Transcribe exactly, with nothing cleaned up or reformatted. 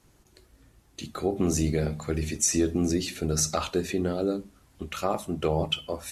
Die Gruppensieger qualifizierten sich für das Achtelfinale und trafen dort auf